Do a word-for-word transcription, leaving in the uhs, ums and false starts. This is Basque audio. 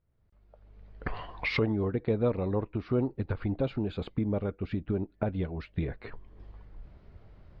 Soinu oreka ederra lortu zuen eta fintasunez azpimarratu zituen aria guztiak.